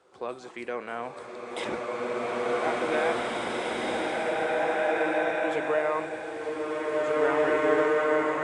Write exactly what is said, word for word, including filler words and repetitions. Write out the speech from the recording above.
Plugs if you don't know. After that, there's a ground. There's a ground right here.